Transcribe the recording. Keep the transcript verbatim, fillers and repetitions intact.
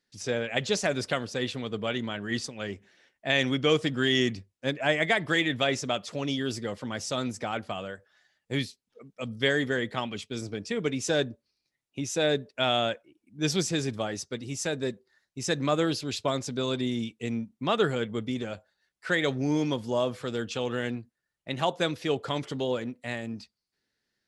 So I just had this conversation with a buddy of mine recently, and we both agreed. And I, I got great advice about twenty years ago from my son's godfather, who's a very, very accomplished businessman too. But he said, he said, uh, this was his advice, but he said that, he said mother's responsibility in motherhood would be to create a womb of love for their children and help them feel comfortable and, and